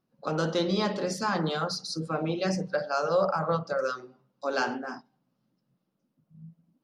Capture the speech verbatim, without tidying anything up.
Cuando tenía tres años, su familia se trasladó a Róterdam, Holanda.